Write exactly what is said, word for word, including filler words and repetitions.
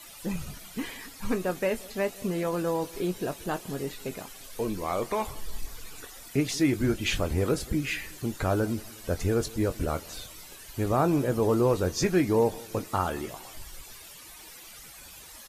Und der bestschwätzende Urlaub Evler Plattmut ist Finger. Und Walter? Ich sehe würdig von Heeresbisch und Kallen, das Heeresbier platt. Wir waren in Everolo seit sieben Jahren und all Jahr.